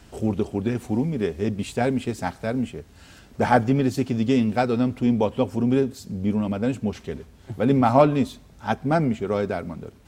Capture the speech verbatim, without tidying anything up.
خورده خورده فرو میره، هی بیشتر میشه، سخت‌تر میشه، به حدی میرسه که دیگه اینقدر آدم تو این باتلاق فرو میره بیرون آمدنش مشکله، ولی محال نیست، حتما میشه، راه درمان داره.